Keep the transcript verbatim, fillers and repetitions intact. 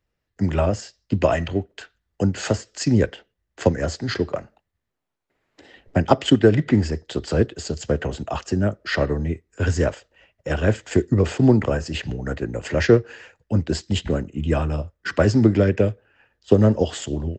im Glas, die beeindruckt und fasziniert vom ersten Schluck an. Mein absoluter Lieblingssekt zurzeit ist der zweitausendachtzehner Chardonnay Reserve. Er reift für über fünfunddreißig Monate in der Flasche und ist nicht nur ein idealer Speisenbegleiter, sondern auch solo